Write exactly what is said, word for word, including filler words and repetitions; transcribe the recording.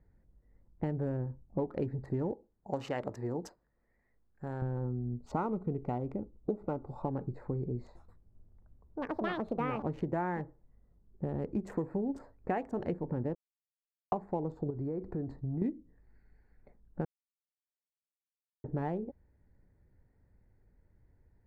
En we ook eventueel, als jij dat wilt, um, samen kunnen kijken of mijn programma iets voor je is. Nou, als je daar, als je daar, nou, als je daar uh, iets voor voelt, kijk dan even op mijn website afvallen zonder dieet punt nu. Uh, met mij.